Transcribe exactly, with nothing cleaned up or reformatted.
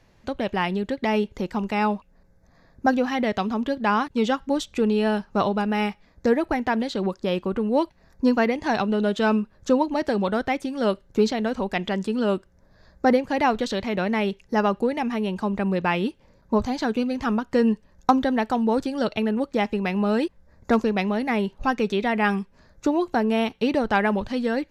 Tốt đẹp lại như trước đây thì không cao. Mặc dù hai đời tổng thống trước đó như George Bush Junior và Obama đều rất quan tâm đến sự vực dậy của Trung Quốc, nhưng phải đến thời ông Donald Trump, Trung Quốc mới từ một đối tác chiến lược chuyển sang đối thủ cạnh tranh chiến lược. Và điểm khởi đầu cho sự thay đổi này là vào cuối năm hai không một bảy, một tháng sau chuyến viếng thăm Bắc Kinh, ông Trump đã công bố chiến lược an ninh quốc gia phiên bản mới. Trong phiên bản mới này, Hoa Kỳ chỉ ra rằng Trung Quốc và Nga ý đồ tạo ra một thế giới